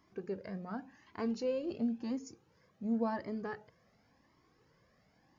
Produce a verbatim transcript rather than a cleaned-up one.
to give M R, and J E in case you are in the